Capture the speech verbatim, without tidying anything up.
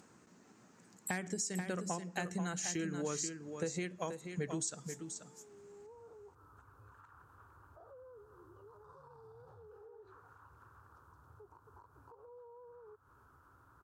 At the center of Athena's shield was the head of Medusa.